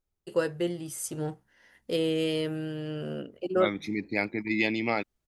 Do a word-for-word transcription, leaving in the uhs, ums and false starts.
è bellissimo. E, mm, e Ma lo- ci metti anche degli animali.